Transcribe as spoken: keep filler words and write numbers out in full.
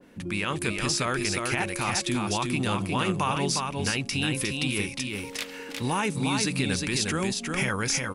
Bianca, Bianca Pissarg in a cat, in a cat costume, costume walking, walking on wine, on bottles, wine bottles nineteen fifty-eight. nineteen fifty-eight. Live music, Live music in a bistro, in a bistro Paris. Paris.